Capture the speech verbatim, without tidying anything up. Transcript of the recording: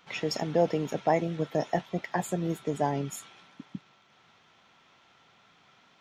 structures and buildings abiding with the ethnic Assamese designs.